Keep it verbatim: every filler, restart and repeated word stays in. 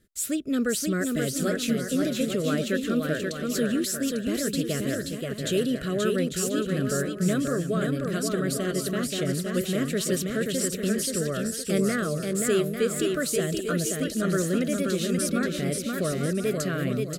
Sleep Number smart beds let you individualize your comfort, so you sleep better together. J D Power ranked Sleep Number number one in customer satisfaction with mattresses purchased in-store. And now, save fifty percent on the Sleep Number limited edition smart bed for a limited time.